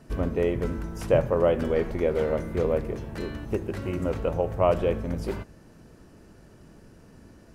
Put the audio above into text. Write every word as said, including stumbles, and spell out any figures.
When Dave and Steph are riding the wave together, I feel like it, it fit the theme of the whole project, and it's a